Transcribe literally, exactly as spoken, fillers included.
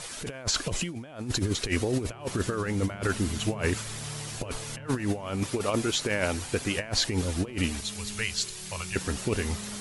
could ask a few men to his table without referring the matter to his wife, but everyone would understand that the asking of ladies was based on a different footing.